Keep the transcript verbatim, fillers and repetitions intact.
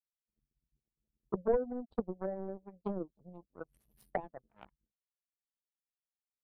Going into the well every day to meet with Fatima.